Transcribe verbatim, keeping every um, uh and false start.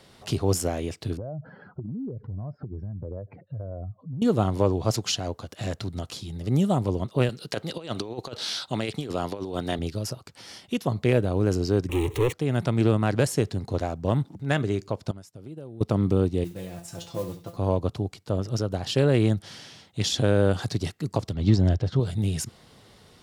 ki hozzáértővel, hogy miért van az, hogy az emberek uh, nyilvánvaló hazugságokat el tudnak hinni. Nyilvánvalóan olyan, tehát olyan dolgokat, amelyek nyilvánvalóan nem igazak. Itt van például ez az öt G történet, amiről már beszéltünk korábban. Nemrég kaptam ezt a videót, amiből ugye egy bejátszást hallottak a hallgatók itt az, az adás elején, és uh, hát ugye kaptam egy üzenetet, hogy nézd,